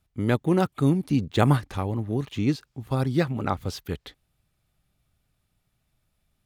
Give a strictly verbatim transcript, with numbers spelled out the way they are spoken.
مےٚ كُن اكھ قۭمتی جمع تھاون وول چیز واریاہ منافَس پیٹھ ۔